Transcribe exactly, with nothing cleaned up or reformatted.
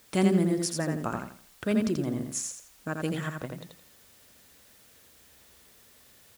Ten minutes went by. Twenty minutes. Nothing happened.